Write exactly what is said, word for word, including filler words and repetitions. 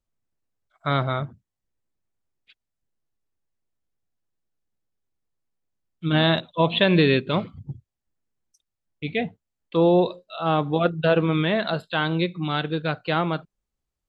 हाँ हाँ। मैं ऑप्शन दे देता हूँ। ठीक है। तो आ, बौद्ध धर्म में अष्टांगिक मार्ग का क्या मतलब